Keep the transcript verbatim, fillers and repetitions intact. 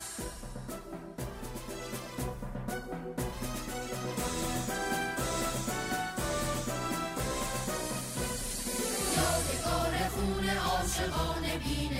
عاشقانه بینه